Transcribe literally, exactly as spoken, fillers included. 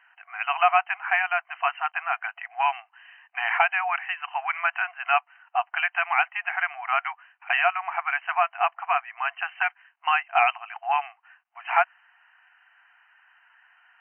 تمعلقلقاتن حيالات نفاساتن أقاتمهم نحادة ورحي زخون متن زناب أبكلت معلتي دحر مورادو حيالو محبر سفات أبكبابي مانشستر ماي أعلق لقوم بزحات